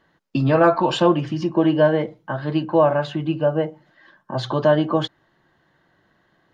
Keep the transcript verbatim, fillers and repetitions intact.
Inolako zauri fisikorik gabe, ageriko arrazoirik gabe, askotariko sentimenduak.